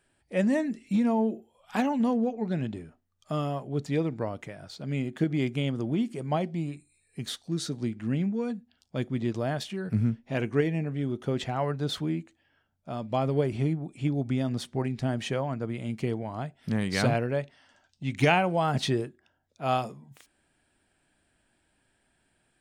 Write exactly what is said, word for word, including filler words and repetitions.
And then, you know, I don't know what we're going to do uh, with the other broadcasts. I mean, it could be a game of the week. It might be exclusively Greenwood, like we did last year. Mm-hmm. Had a great interview with Coach Howard this week. Uh, by the way, he he will be on the Sporting Time show on W N K Y there you go. Saturday. You got to watch it. Uh,